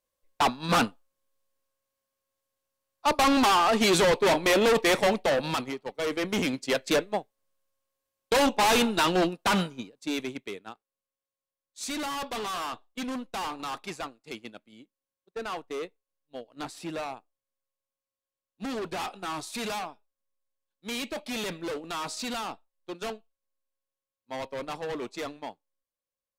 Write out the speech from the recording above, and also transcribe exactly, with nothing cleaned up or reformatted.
tamman abang ma hi zo tuang me lo te khong tom man hi to kai ve mi hing chiat chian mo to pain nangong tan hi chi ve hi pe na sila banga inun tang na kizang the hi na pi te nau te mo na sila muda na sila mi to kilem lo na sila tun jong mo to na ho lo chiang mo